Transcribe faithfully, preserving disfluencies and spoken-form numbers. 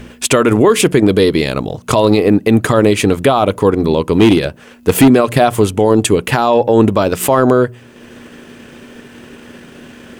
started worshiping the baby animal, calling it an incarnation of God, according to local media. The female calf was born to a cow owned by the farmer.